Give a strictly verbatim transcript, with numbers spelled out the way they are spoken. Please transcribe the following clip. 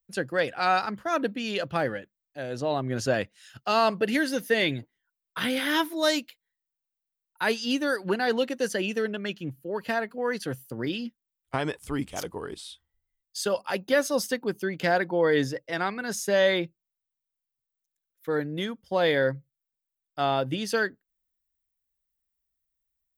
are great. Uh, I'm proud to be a pirate, uh, is all I'm going to say. Um, but here's the thing. I have like, I either, when I look at this, I either end up making four categories or three. I'm at three categories. So I guess I'll stick with three categories. And I'm going to say for a new player, uh, these are,